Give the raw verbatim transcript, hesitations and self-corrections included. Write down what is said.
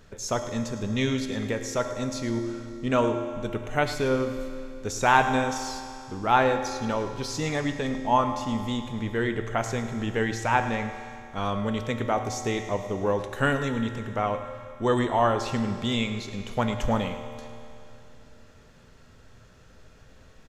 Get sucked into the news and get sucked into, you know, the depressive, the sadness, the riots. You know, just seeing everything on T V can be very depressing, can be very saddening um, when you think about the state of the world currently, when you think about where we are as human beings in twenty twenty.